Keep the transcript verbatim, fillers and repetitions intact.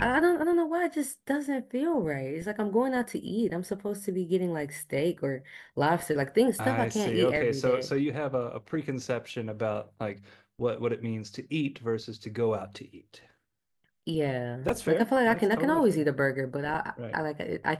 I don't I don't know why it just doesn't feel right. It's like I'm going out to eat. I'm supposed to be getting like steak or lobster, like things stuff I I can't see. eat Okay, every so so day. you have a, a preconception about like what what it means to eat versus to go out to eat. Yeah. That's Like I fair. feel like I That's can I can totally always fair. eat a burger, but I Right. I like I, I